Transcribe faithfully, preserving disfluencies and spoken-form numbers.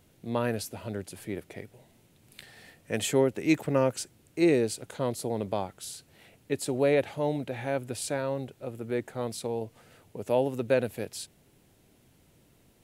minus the hundreds of feet of cable. In short, the Equinox is a console in a box. It's a way at home to have the sound of the big console with all of the benefits